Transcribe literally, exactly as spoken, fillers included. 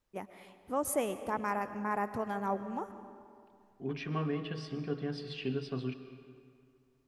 Você tá mara- maratonando alguma? Ultimamente, assim, que eu tenho assistido essas últimas.